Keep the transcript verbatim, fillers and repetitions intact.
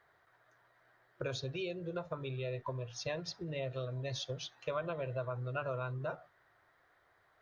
Procedien d'una família de comerciants neerlandesos que van haver d'abandonar Holanda.